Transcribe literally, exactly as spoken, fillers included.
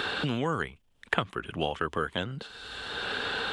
Don't worry, comforted Walter Perkins.